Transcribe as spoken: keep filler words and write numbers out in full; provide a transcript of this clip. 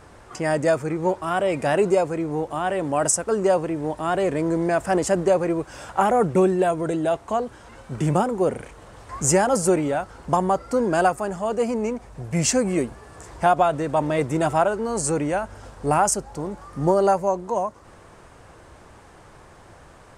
ठिया दिया फिर वो आ रहे, गाड़ी दिया फिर वो आ रहे, मोटरसाइकिल दिया फिर वो आ रहे, रिंग में फैनिशत दिया फिर वो आ रहा डोल्ला बुडल्ला कल डिमांड कर जियानो जरिया बाम्मातुन मेलाफाइन हो दे हिन्निन बिशगियोई ह्या बादे बाम्माय दिना फारनो जरिया लासतुन मेलाफगो